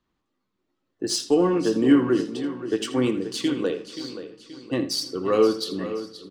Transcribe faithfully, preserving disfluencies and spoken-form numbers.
This formed a new route between the two lakes, hence the road's name.